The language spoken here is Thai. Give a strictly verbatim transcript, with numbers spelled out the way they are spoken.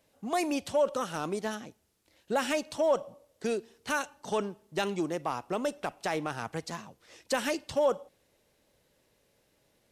ไม่มีโทษก็หาไม่ได้และให้โทษคือถ้าคนยังอยู่ในบาปแล้วไม่กลับใจมาหาพระเจ้าจะให้โทษ